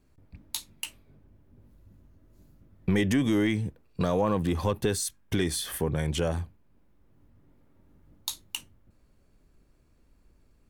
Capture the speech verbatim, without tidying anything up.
Maiduguri na one of the hottest place for Naija.